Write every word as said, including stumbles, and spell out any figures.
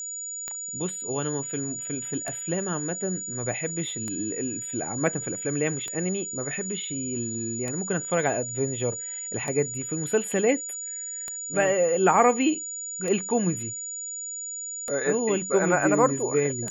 بص، هو انا ما في الم... في, ال... في الافلام عامه ما بحبش ال... ال... في ال- عامه في الافلام اللي هي مش انمي ما بحبش ال... يعني ممكن اتفرج على ادفنجر، الحاجات دي. في المسلسلات مم. بقى العربي، الكوميدي، آه، هو ال- الكوميدي انا انا برضو بالنسبه لي.